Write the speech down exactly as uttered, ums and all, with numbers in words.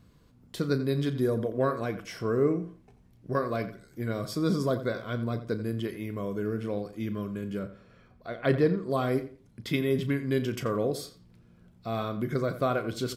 to the ninja deal, but weren't like true. Weren't like, you know, so this is like the, I'm like the ninja emo, the original emo ninja. I, I didn't like Teenage Mutant Ninja Turtles um, because I thought it was just